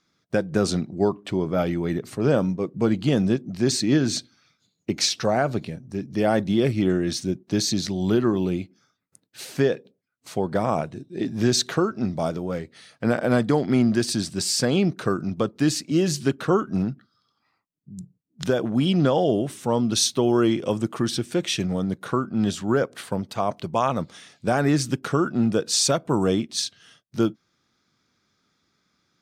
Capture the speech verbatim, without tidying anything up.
that doesn't work to evaluate it for them. But but again, th- this is extravagant. The, the idea here is that this is literally fit for God. This curtain, by the way, and I, and I don't mean this is the same curtain, but this is the curtain that we know from the story of the crucifixion, when the curtain is ripped from top to bottom. That is the curtain that separates the